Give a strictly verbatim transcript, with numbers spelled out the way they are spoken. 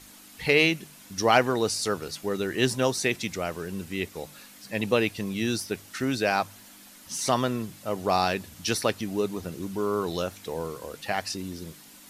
paid driverless service where there is no safety driver in the vehicle. Anybody can use the Cruise app, summon a ride just like you would with an Uber or Lyft or, or a taxi using